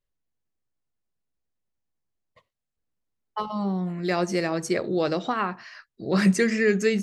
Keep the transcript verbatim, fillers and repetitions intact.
哦，了解了解。我的话，我就是最